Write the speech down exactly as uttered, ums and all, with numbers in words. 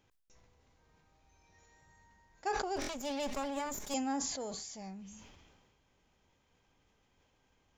Как выглядели итальянские насосы?